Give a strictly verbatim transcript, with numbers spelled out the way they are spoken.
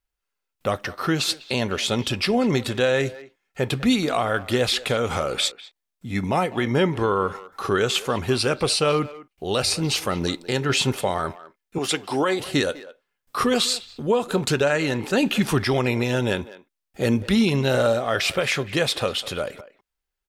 Doctor Chris Anderson to join me today and to be our guest co-host. You might remember Chris from his episode, Lessons from the Anderson Farm. It was a great hit. Chris, welcome today, and thank you for joining in and, and being uh, our special guest host today.